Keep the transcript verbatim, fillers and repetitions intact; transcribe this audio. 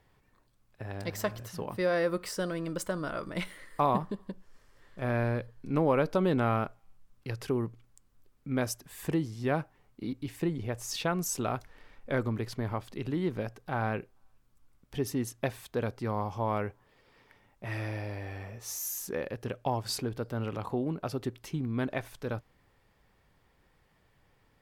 Eh, Exakt, så. För jag är vuxen och ingen bestämmer över mig. Ja. Eh, några av mina, jag tror, mest fria i, i frihetskänsla ögonblick som jag haft i livet är precis efter att jag har eh, efter avslutat en relation. Alltså typ timmen efter att